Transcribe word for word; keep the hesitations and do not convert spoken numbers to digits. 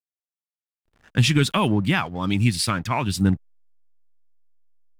And she goes, oh, well, yeah. Well, I mean, he's a Scientologist. And then